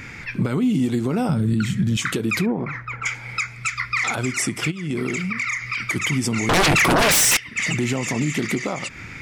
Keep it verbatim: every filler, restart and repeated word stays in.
Bah oui, les voilà, les Juca des Tours, avec ces cris euh, que tous les embrouillards connaissent, ont déjà entendus quelque part.